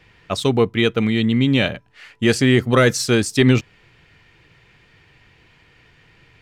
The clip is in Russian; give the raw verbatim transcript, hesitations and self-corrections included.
особо при этом ее не меняя. Если их брать с, с теми же